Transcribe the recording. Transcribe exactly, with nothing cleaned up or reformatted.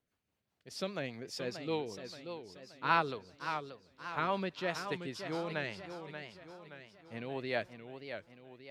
It's something that says, Lord, our Lord, how majestic is your name in all the earth.